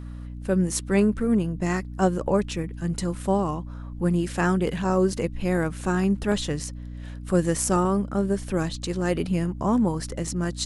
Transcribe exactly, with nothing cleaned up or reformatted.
From the spring pruning back of the orchard until fall, when he found it housed a pair of fine thrushes, for the song of the thrush delighted him almost as much